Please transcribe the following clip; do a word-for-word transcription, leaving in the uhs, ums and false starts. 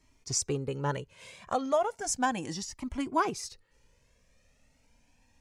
to spending money. A lot of this money is just a complete waste.